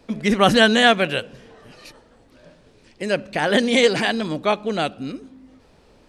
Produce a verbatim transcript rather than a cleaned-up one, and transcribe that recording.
කිසි ප්‍රශ්නයක් නැහැ අපිට. ඉතින් කැලණියේ ලෑන්න මොකක් වුණත්